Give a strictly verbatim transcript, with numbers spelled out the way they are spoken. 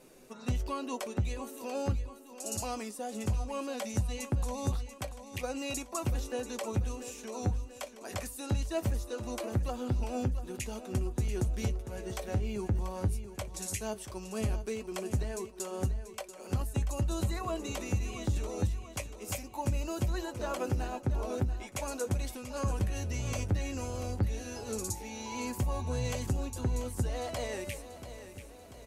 Diz quando peguei o fone, uma mensagem tua me dizer corre. Planei ir pra festa depois do show, mas que se lixa a festa, vou pra tua home. Deu toque no beat, beat pra distrair o boss. Já sabes como é, a baby me deu o toque. Eu não sei conduzir, eu ando e dirijo hoje. Em cinco minutos já tava na porta. E quando abriste eu não acreditei no que vi. Fogo és muito sexy.